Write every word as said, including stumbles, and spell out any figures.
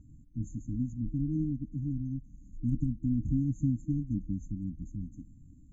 El socialismo italiano era un campo de influencia esencial del pensamiento sánchez.